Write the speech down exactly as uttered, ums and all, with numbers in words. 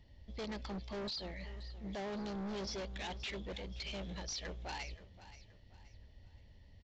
been a composer, though no music attributed to him has survived.